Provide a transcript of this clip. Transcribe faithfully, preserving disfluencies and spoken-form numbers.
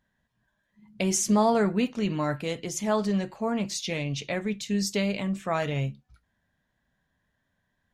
A smaller weekly market is held in the Corn Exchange every Tuesday and Friday.